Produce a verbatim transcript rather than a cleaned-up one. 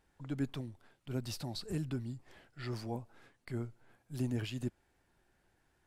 de béton de la distance L demi, je vois que l'énergie des